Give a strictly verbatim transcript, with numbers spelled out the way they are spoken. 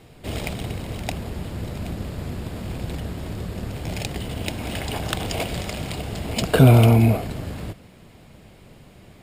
Calm.